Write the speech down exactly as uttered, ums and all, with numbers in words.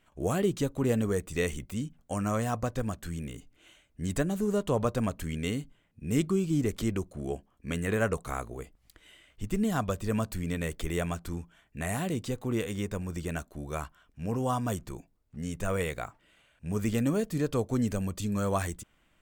Warĩkia kũrĩa nĩ wetire hiti onayo yambate matu-inĩ. Nyitana thutha twambate matu-inĩ, nĩ ngũigĩire kĩndũ kuo, menyerera ndũkagwe. Hiti nĩ yambatire matu-inĩ na ĩkĩrĩa matu, na yarĩkia kũrĩa ĩgĩĩta Mũthige na kuuga, mũrũ wa maitũ, nyita wega. Mũthige nĩ wetuire to kũnyita mũting'oe wa hiti.